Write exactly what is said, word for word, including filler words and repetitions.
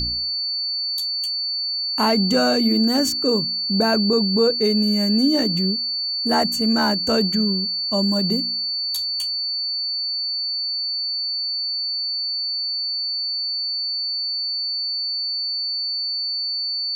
Àjọ UNESCO gba gbogbo ènìyàn níyànjú láti máa tọ́jú ọmọdé.